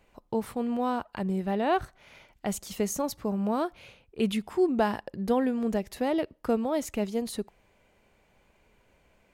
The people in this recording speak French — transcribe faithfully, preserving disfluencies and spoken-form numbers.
au fond de moi à mes valeurs, à ce qui fait sens pour moi. Et du coup, bah, dans le monde actuel, comment est-ce qu'elles viennent se